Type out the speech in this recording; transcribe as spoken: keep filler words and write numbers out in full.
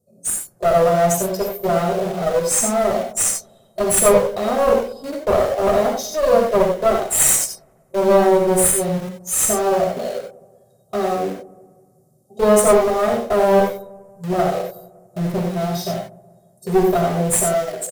that allows them to fly in outer silence. And so our people are actually at their best when they listen silently. Um, there's a lot of love and compassion to be found in silence.